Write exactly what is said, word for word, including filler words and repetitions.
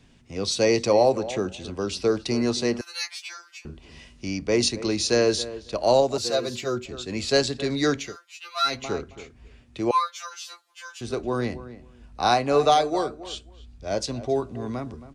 He'll say it to all the churches. In verse thirteen, he'll say it to the next church. And he basically says to all the seven churches, and he says it to your church, to my church, to our church, churches that we're in. I know thy works. That's important to remember.